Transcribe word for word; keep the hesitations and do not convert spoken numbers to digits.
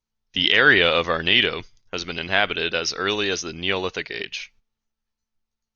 The area of Arnedo has been inhabited as early as the Neolithic age.